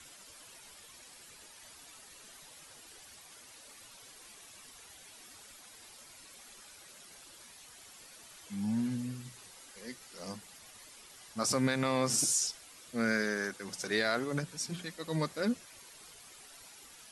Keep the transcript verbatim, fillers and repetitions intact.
Mm, perfecto. Más o menos, eh, ¿te gustaría algo en específico como tal?